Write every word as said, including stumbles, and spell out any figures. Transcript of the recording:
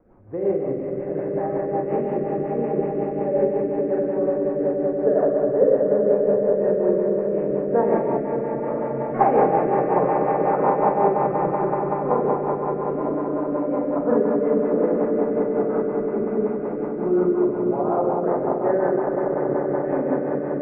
This assassination